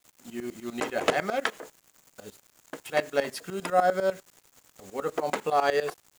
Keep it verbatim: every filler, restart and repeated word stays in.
you, you need a hammer, a flat blade screwdriver, a water pump pliers,